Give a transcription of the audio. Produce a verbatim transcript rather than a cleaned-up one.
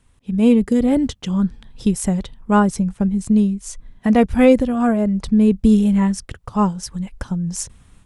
"He made a good end, John," he said, rising from his knees, "and I pray that our end may be in as good cause when it comes."